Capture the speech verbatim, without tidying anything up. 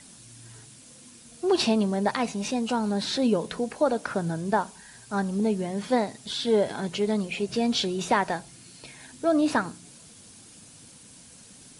目前你们的爱情现状呢是有突破的可能的啊，你们的缘分是呃值得你去坚持一下的。若你想